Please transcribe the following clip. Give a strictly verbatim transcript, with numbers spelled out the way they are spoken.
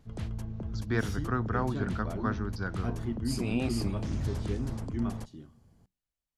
Сбер, закрой браузер, как ухаживать за головой. Sim, sim.